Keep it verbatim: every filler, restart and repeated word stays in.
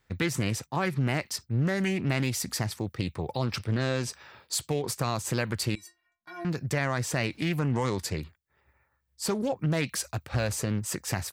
In business, I've met many, many successful people, entrepreneurs, sports stars, celebrities, and dare I say, even royalty. So what makes a person successful?